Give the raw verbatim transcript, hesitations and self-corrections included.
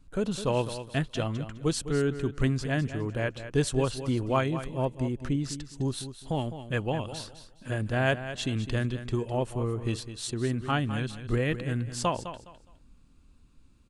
Kutuzov's adjutant whispered to Prince Andrew that this was the wife of the priest whose home it was, and that she intended to offer His Serene Highness bread and salt.